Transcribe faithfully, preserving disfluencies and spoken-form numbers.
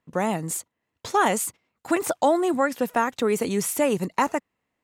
brands. Plus, Quince only works with factories that use safe and ethical